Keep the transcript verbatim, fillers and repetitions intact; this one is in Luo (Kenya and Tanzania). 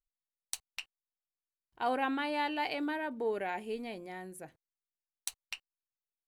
Aora ma yala ema rabora ahinya e Nyanza.